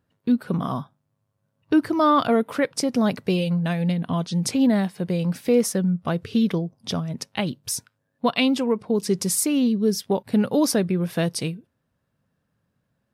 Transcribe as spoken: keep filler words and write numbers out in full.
Ucumar. Ucumar are a cryptid-like being known in Argentina for being fearsome bipedal giant apes. What Angel reported to see was what can also be referred to